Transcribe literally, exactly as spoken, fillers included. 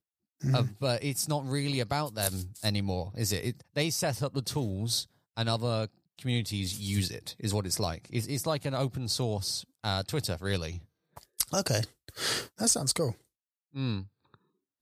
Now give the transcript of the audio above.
mm. uh, but it's not really about them anymore, is it? it? They set up the tools and other communities use it, is what it's like. It's, it's like an open source uh, Twitter, really. Okay. That sounds cool. Mm.